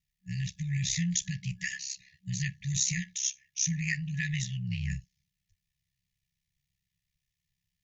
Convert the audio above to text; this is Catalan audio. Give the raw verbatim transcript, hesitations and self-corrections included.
A les poblacions petites, les actuacions solien durar més d'un dia.